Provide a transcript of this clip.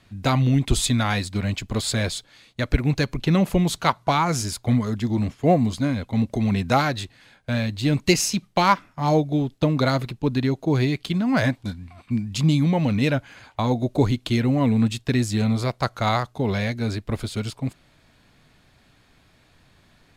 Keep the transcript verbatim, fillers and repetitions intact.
dá muitos sinais durante o processo. E a pergunta é por que não fomos capazes, como eu digo, não fomos, né, como comunidade, é, de antecipar algo tão grave que poderia ocorrer, que não é de nenhuma maneira algo corriqueiro um aluno de treze anos atacar colegas e professores com